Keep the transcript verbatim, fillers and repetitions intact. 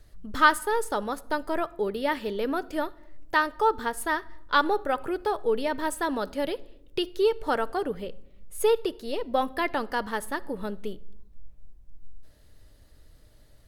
ଭାଷା ସମସ୍ତଙ୍କର ଓଡ଼ିଆ ହେଲେ ମଧ୍ୟ ତାଙ୍କ ଭାଷା ଆମ ପ୍ରକୃତ ଓଡ଼ିଆ ଭାଷା ମଧ୍ୟରେ ଟିକିଏ ଫରକ ରୁହେ, ସେ ଟିକିଏ ବଙ୍କା ଟଙ୍କା ଭାଷା କୁହନ୍ତି ।